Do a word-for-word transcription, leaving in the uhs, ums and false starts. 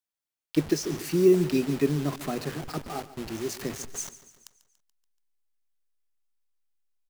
gibt es in vielen Gegenden noch weitere Abarten dieses Festes.